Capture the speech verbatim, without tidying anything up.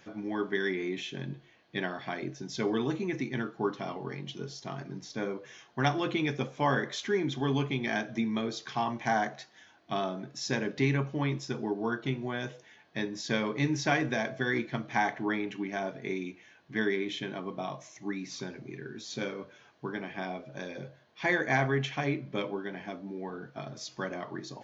more variation in our heights. And so we're looking at the interquartile range this time. And so we're not looking at the far extremes, we're looking at the most compact um, set of data points that we're working with. And so inside that very compact range, we have a variation of about three centimeters. So we're going to have a higher average height, but we're going to have more uh, spread out results.